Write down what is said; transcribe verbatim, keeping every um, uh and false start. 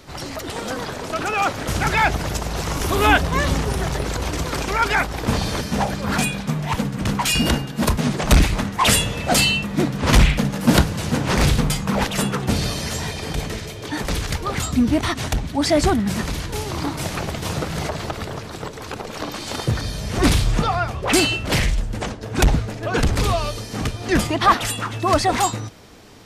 闪开点！让开！走开！都让开！ 你们别怕，我是来救你们的。别怕，躲我身后。